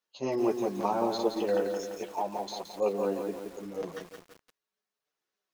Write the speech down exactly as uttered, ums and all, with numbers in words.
came within miles of the earth, it almost obliterated the moon.